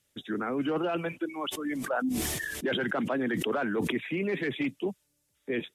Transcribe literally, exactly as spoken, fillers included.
gestionado. Yo realmente no estoy en plan de hacer campaña electoral. Lo que sí necesito es